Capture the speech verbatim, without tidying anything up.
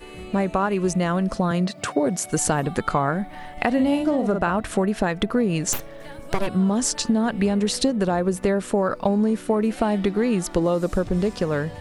My body was now inclined towards the side of the car at an angle of about forty-five degrees, but it must not be understood that I was therefore only forty-five degrees below the perpendicular.